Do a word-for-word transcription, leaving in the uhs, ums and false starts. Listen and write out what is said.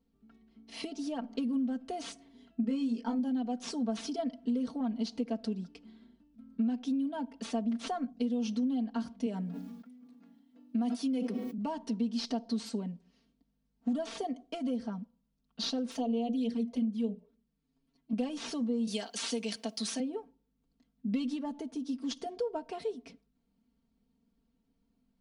Feria egun batez, behi andana batzu baziren lehoan estekaturik. Makinunak zabiltzan erosdunen artean. Makinek bat begistatu zuen. Hura zen edera, saltzaleari erraiten dio. Gaizo behia zegertatu zaio? Begi batetik ikusten du bakarrik.